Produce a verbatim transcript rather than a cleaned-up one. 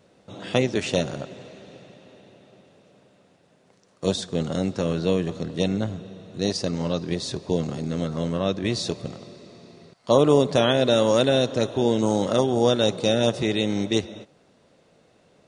حيث شاء. اسكن أنت وزوجك الجنة، ليس المراد به السكون وإنما المراد به السكن. قوله تعالى: ولا تكونوا أول كافر به،